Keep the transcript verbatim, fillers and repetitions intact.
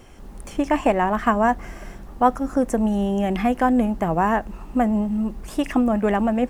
พี่ก็เห็นแล้วล่ะค่ะว่าว่าก็คือจะมีเงินให้ก้อนนึงแต่ว่ามันพี่คำนวณดูแล้วมันไม่